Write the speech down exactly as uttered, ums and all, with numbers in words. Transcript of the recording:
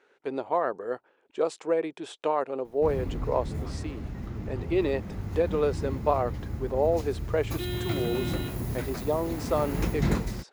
in the harbor, just ready to start on a voyage across the sea, and in it Daedalus embarked with all his precious tools and his young son Icarus.